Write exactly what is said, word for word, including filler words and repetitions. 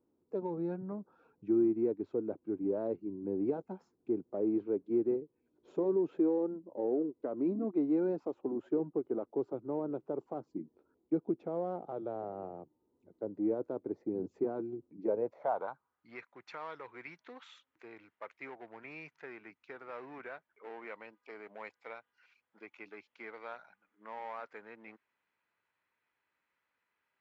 este gobierno, yo diría que son las prioridades inmediatas que el país requiere solución o un camino que lleve a esa solución, porque las cosas no van a estar fáciles. Yo escuchaba a la candidata presidencial Janet Jara y escuchaba los gritos del Partido Comunista y de la izquierda dura. Obviamente demuestra de que la izquierda no va a tener ningún